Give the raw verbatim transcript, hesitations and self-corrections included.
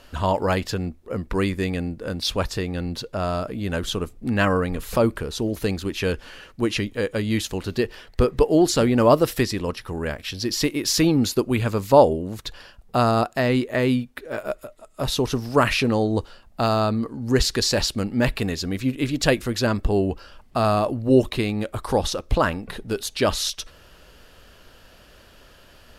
heart rate and, and breathing and, and sweating and uh, you know, sort of narrowing of focus, all things which are which are, are useful to do. But but also, you know, other physiological reactions. It it seems that we have evolved uh, a, a a a sort of rational um, risk assessment mechanism. If you if you take, for example, uh, walking across a plank that's just